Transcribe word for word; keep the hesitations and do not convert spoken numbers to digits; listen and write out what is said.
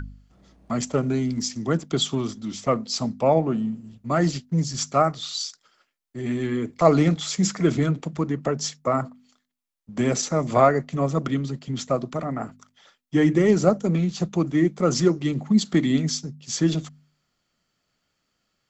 mas também cinquenta pessoas do estado de São Paulo e mais de quinze estados, eh, talentos se inscrevendo para poder participar dessa vaga que nós abrimos aqui no estado do Paraná. E a ideia exatamente é poder trazer alguém com experiência, que seja